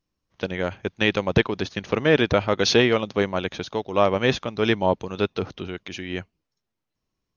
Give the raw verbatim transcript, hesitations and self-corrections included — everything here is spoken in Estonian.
et neid oma tegudest informeerida, aga see ei olnud võimalik, sest kogu laeva meeskond oli maabunud, et õhtusööki süüa.